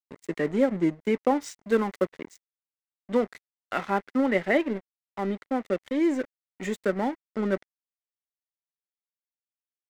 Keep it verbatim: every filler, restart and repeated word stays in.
c'est-à-dire des dépenses de l'entreprise. Donc, rappelons les règles. En micro-entreprise, justement, on ne